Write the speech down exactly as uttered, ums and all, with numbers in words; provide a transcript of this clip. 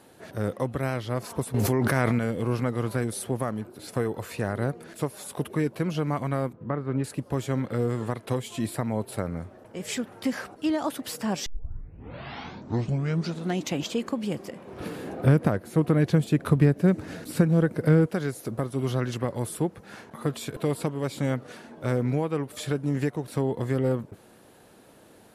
obraża w sposób wulgarny różnego rodzaju słowami swoją ofiarę, co skutkuje tym, że ma ona bardzo niski poziom wartości i samooceny. Wśród tych ile osób starszych? Rozumiem, że to najczęściej kobiety. E, tak, są to najczęściej kobiety. Seniorek e, też jest bardzo duża liczba osób, choć to osoby właśnie e, młode lub w średnim wieku chcą o wiele